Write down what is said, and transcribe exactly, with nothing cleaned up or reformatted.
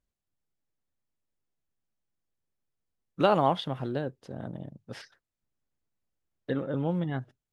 لا انا ما اعرفش محلات يعني، بس الم- المهم يعني.